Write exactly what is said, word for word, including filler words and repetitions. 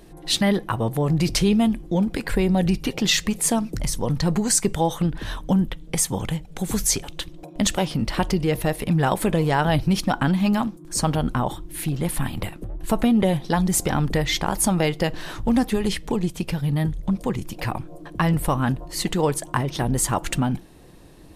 Schnell aber wurden die Themen unbequemer, die Titel spitzer, es wurden Tabus gebrochen und es wurde provoziert. Entsprechend hatte die F F im Laufe der Jahre nicht nur Anhänger, sondern auch viele Feinde. Verbände, Landesbeamte, Staatsanwälte und natürlich Politikerinnen und Politiker. Allen voran Südtirols Altlandeshauptmann